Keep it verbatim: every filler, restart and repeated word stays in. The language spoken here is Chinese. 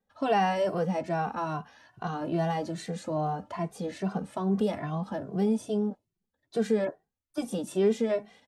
后来我才知道啊啊，原来就是说它其实是很方便，然后很温馨，就是自己其实是